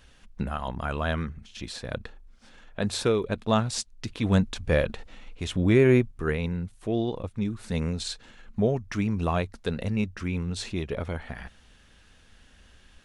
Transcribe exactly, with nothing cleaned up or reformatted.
"Now, my lamb," she said. And so at last Dickie went to bed, his weary brain full of new things, more dream-like than any dreams he had ever had.